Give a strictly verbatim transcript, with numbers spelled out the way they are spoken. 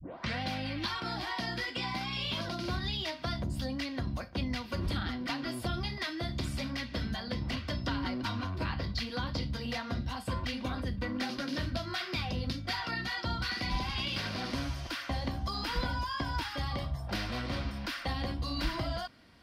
Rain, I'm ahead of the game. I'm only a butt slinging, I'm working overtime. Got the song and I'm the singer, the melody, the vibe. I'm a prodigy, logically I'm impossibly wanted. Then they'll remember my name. They'll remember my name. Ooh, that ooh.